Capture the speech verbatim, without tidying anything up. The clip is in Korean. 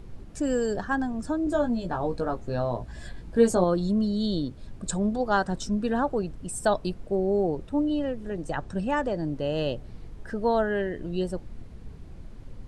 트 하는 선전이 나오더라고요. 그래서 이미 정부가 다 준비를 하고 있, 있어 있고 통일을 이제 앞으로 해야 되는데 그거를 위해서